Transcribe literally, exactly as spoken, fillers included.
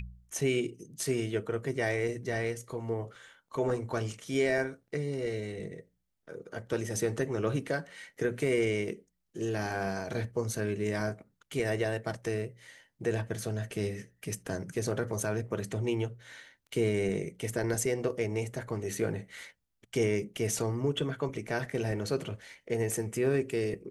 Sí, sí, yo creo que ya es, ya es como, como en cualquier eh, actualización tecnológica, creo que la responsabilidad queda ya de parte de las personas que, que están, que son responsables por estos niños que, que están naciendo en estas condiciones que, que son mucho más complicadas que las de nosotros, en el sentido de que